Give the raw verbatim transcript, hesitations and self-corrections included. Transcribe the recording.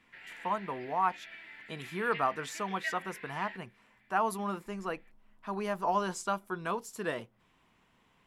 fun to watch and hear about. There's so much stuff that's been happening. That was one of the things, like, how we have all this stuff for notes today.